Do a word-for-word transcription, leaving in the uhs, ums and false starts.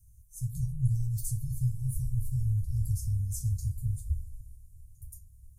Sie glauben gar nicht, zu wie vielen Auffahrunfällen mit Einkaufswagen es jeden Tag kommt.